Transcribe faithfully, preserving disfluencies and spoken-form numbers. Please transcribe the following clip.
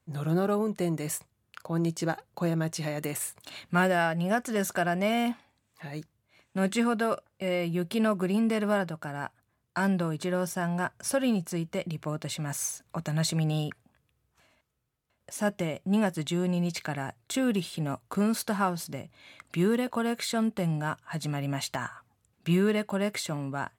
ノロノロ運転です。こんにちは、小山千早です。まだにがつですからね。はい。後ほど、えー、雪のグリンデルワルドから安藤一郎さんがソリについてリポートします。お楽しみに。さて、にがつじゅうににちからチューリッヒのクンストハウスでビューレコレクション展が始まりました。ビューレコレクションは